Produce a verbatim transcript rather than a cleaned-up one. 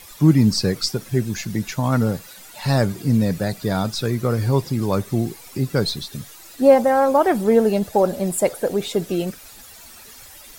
good insects that people should be trying to have in their backyard so you've got a healthy local ecosystem? Yeah, there are a lot of really important insects that we should be